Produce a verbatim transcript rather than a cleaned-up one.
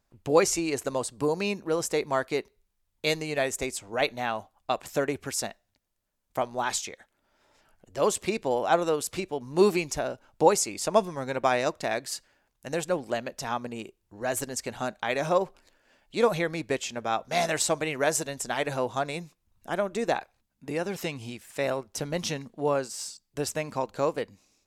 Boise is the most booming real estate market in the United States right now, up thirty percent from last year. Those people, out of those people moving to Boise, some of them are going to buy elk tags, and there's no limit to how many residents can hunt Idaho. You don't hear me bitching about, man, there's so many residents in Idaho hunting. I don't do that. The other thing he failed to mention was this thing called COVID.